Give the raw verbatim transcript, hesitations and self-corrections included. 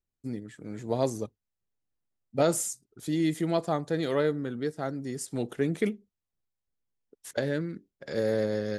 مش مش بهزر. بس في في مطعم تاني قريب من البيت عندي اسمه كرينكل. فاهم؟